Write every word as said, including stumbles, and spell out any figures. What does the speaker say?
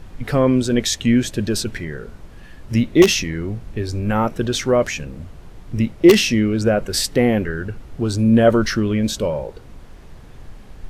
becomes an excuse to disappear. The issue is not the disruption. The issue is that the standard was never truly installed.